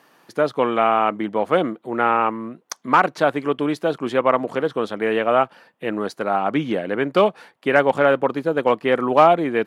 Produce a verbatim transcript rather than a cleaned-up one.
Estás con la Bilbao Fem, una marcha cicloturista exclusiva para mujeres con salida y llegada en nuestra villa. El evento quiere acoger a deportistas de cualquier lugar y de